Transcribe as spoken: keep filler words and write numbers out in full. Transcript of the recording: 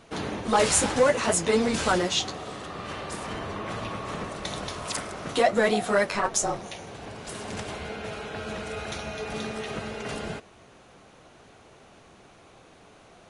Life support has been replenished. Get ready for a capsule.